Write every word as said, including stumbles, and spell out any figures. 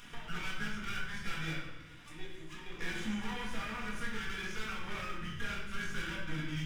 Le matin, c'est de la piste cardiaque. Et souvent, ça va, je sais que les médecins envoient à l'hôpital très célèbre de